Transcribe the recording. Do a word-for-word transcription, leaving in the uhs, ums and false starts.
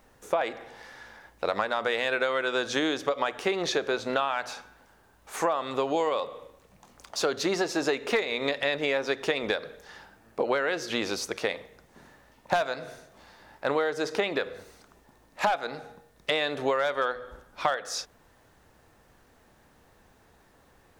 fight, that I might not be handed over to the Jews, but my kingship is not from the world. So Jesus is a king, and he has a kingdom. But where is Jesus the king? Heaven. And where is his kingdom? Heaven, and wherever hearts